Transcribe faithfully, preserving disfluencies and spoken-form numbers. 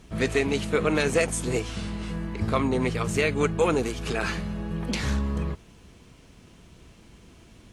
Bitte nicht für unersetzlich. Wir kommen nämlich auch sehr gut ohne dich klar.